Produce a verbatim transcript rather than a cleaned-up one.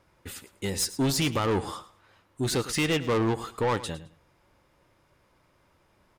is Uzi Baruch, who succeeded Baruch Goertzen.